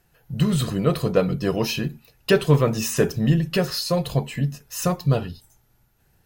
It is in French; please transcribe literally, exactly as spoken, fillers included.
douze rue Notre-Dame des Rochers, quatre-vingt-dix-sept mille quatre cent trente-huit Sainte-Marie